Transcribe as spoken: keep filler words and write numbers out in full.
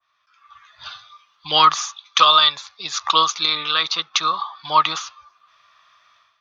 Modus tollens is closely related to modus